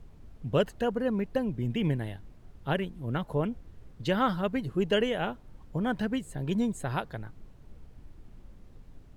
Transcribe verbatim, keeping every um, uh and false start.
ᱵᱟᱛᱷᱴᱟᱵ ᱨᱮ ᱢᱤᱫᱴᱟᱝ ᱵᱤᱸᱫᱤ ᱢᱮᱱᱟᱭᱟ ᱟᱨ ᱤᱧ ᱚᱱᱟ ᱠᱷᱚᱱ ᱡᱟᱦᱟᱸ ᱦᱟᱹᱵᱤᱡ ᱦᱩᱭ ᱫᱟᱲᱮᱭᱟᱜᱼᱟ ᱚᱱᱟ ᱫᱷᱟᱹᱵᱤᱡ ᱥᱟᱺᱜᱤᱧᱤᱧ ᱥᱟᱦᱟᱜ ᱠᱟᱱᱟ ᱾